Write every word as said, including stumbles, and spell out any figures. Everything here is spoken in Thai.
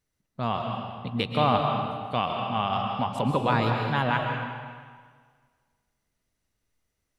ก็เด็กๆก็ก็เหมาะสมกับวัยน่ารัก